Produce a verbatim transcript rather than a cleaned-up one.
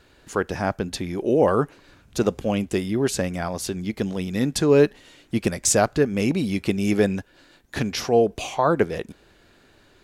for it to happen to you, or to the point that you were saying, Allison, you can lean into it, you can accept it, maybe you can even control part of it.